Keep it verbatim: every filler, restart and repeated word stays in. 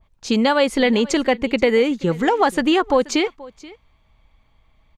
சின்ன வயசுல நீச்சல் கத்துக்கிட்டது எவ்ளோ வசதியா போச்சு.